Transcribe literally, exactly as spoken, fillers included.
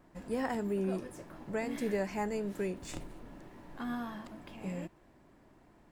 Yeah, and we ran to the Hanning Bridge. Ah, okay. Yeah.